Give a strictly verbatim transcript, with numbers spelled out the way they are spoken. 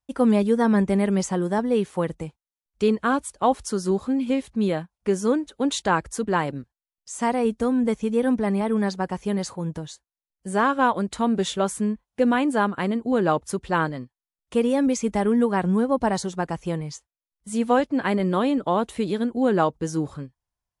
médico me ayuda a mantenerme saludable y fuerte. Den Arzt aufzusuchen hilft mir, gesund und stark zu bleiben. Sarah y Tom decidieron planear unas vacaciones juntos. Sarah und Tom beschlossen, gemeinsam einen Urlaub zu planen. Querían visitar un lugar nuevo para sus vacaciones. Sie wollten einen neuen Ort für ihren Urlaub besuchen.